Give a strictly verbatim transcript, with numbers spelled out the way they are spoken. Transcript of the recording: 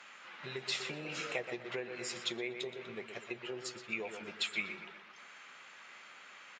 Lichfield Cathedral is situated in the cathedral city of Lichfield.